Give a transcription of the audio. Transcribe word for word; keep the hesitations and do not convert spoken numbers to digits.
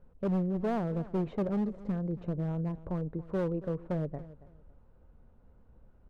It is well that we should understand each other on that point before we go further.